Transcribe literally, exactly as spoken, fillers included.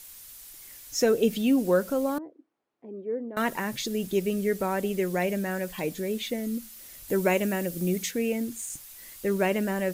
So if you work a lot and you're not actually giving your body the right amount of hydration, the right amount of nutrients, the right amount of